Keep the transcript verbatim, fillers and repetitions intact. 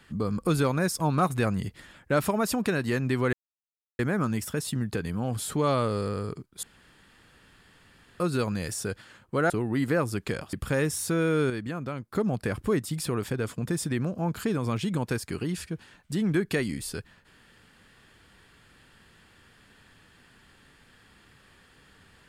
l'album Otherness en mars dernier. La formation canadienne dévoilait même un extrait simultanément, soit euh, Otherness. Voilà, so Reverse the Curse. Les presses, euh, eh bien, d'un commentaire poétique sur le fait d'affronter ces démons ancrés dans un gigantesque riff digne de Caius.